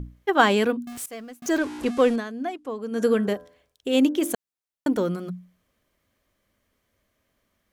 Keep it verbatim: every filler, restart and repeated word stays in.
എൻ്റെ വയറും സെമസ്റ്ററും ഇപ്പോൾ നന്നായി പോകുന്നതുകൊണ്ട് എനിക്ക് സന്തോഷം തോന്നുന്നു.